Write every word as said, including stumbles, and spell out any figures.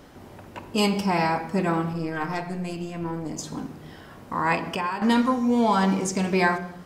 end cap put on here. I have the medium on this one. All right, guide number one is going to be our